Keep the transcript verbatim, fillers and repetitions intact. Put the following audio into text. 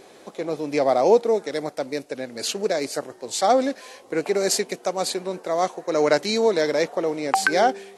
que no es de un día para otro, queremos también tener mesura y ser responsables, pero quiero decir que estamos haciendo un trabajo colaborativo, le agradezco a la universidad